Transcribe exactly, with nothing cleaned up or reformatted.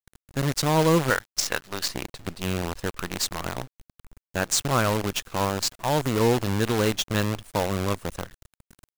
"Then it's all over," said Lucy to the Dean with her pretty smile, that smile which caused all the old and middle aged men to fall in love with her.